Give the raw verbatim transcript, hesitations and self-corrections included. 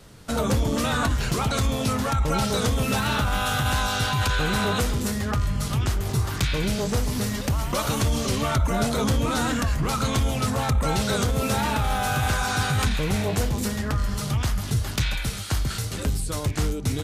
It's all good.